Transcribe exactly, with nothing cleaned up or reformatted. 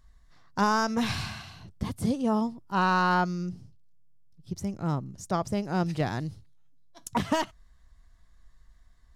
Um, that's it, y'all. Um, I keep saying um. Stop saying um, Jen.